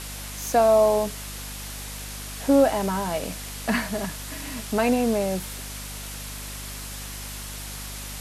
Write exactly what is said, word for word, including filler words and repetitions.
So, who am I? My name is